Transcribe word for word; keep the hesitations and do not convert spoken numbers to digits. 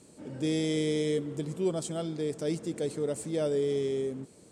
de, del Instituto Nacional de Estadística y Geografía de